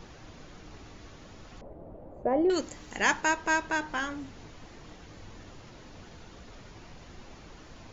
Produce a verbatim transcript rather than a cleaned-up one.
Салют! Ра-па-па-па-пам!